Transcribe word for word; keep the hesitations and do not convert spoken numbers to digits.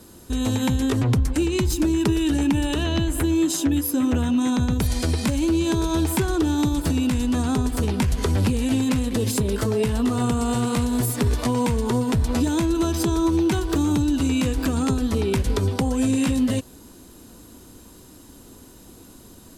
Hiç mi bilemez, hiç mi soramaz? Beni alsana afine nafile, yerime bir şey koyamaz. Oh, yalvarsam da kal diye kal diye o yerinde.